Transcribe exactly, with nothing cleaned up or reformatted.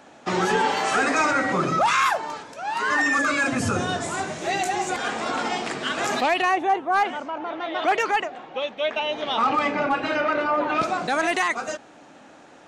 వెనకాల పెట్టుకోండి ఇక్కడ నుంచి మొత్తం కనిపిస్తుంది ఫైట్ రైట్ ఫైట్ ఫైట్ కొట్టు కొట్టు బాబు ఇక్కడ మధ్యలో ఎవరు రావద్దు డబుల్ అటాక్